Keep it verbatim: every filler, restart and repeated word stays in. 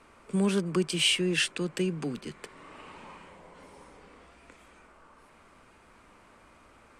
Может быть, еще и что-то и будет.